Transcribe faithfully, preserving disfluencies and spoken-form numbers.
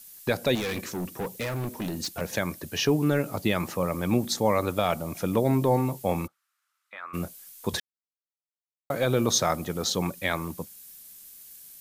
Detta ger en kvot på en polis per femtio personer att jämföra med motsvarande värden för London om en på tre eller Los Angeles om en på